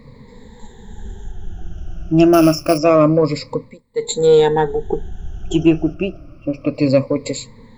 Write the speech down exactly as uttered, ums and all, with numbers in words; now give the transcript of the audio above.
Мне мама сказала, можешь купить, точнее я могу куп- тебе купить все, что ты захочешь.